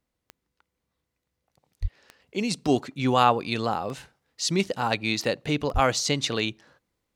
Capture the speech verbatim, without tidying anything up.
In his book, You Are What You Love, Smith argues that people are essentially